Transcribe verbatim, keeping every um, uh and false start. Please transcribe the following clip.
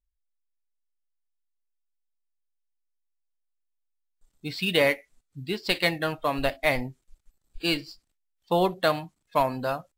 we see that this second term from the end is fourth term from the